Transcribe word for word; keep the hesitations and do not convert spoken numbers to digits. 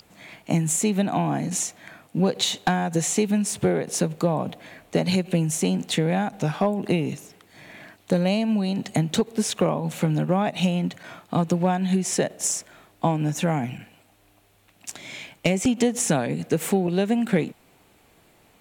and seven eyes, which are the seven spirits of God that have been sent throughout the whole earth. The Lamb went and took the scroll from the right hand of the one who sits on the throne. As he did so, the four living creatures